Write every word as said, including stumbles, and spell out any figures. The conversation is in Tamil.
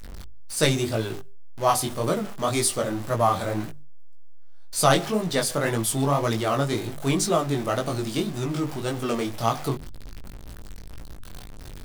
செய்திகள் வாசிப்பவர் மகேஸ்வரன் பிரபாகரன். சைக்ளோன் ஜஸ்பர் எனும் சூறாவளியானது குயின்ஸ்லாந்தின் வடபகுதியை இன்று புதன்கிழமை தாக்கும்